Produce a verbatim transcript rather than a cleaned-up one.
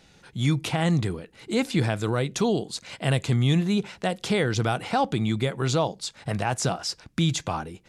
You can do it if you have the right tools and a community that cares about helping you get results. And that's us, Beachbody.